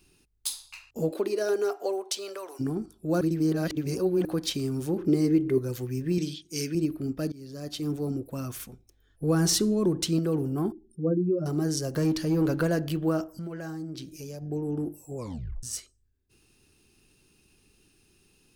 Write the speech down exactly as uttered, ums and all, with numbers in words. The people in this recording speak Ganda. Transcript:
Okuliraana olutindo luno walibeera oluliko kyenvu n'ebiddugavu bibiri ebiri ku mpagi eza kyenvu omukwafu. Wansi w'olutindo luno waliyo amazzi agayitayo nga galagibwa mu langi eya bbululu owazi.